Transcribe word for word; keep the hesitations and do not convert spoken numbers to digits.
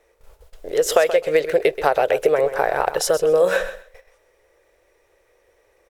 Jeg tror ikke, jeg kan vælge kun et par. Der er rigtig mange par, jeg har det sådan med.